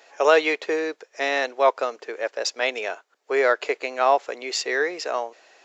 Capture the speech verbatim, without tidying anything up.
Hello YouTube and welcome to F S Mania. We are kicking off a new series on